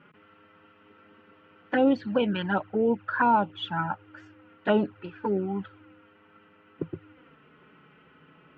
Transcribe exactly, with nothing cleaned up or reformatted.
Those women are all card sharks. Don't be fooled.